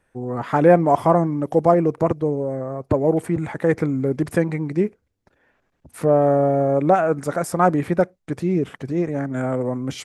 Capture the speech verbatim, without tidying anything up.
وحاليا مؤخرا كوبايلوت برضو آه، طوروا فيه حكايه الديب ثينكينج دي. فلا الذكاء الصناعي بيفيدك كتير كتير يعني. مش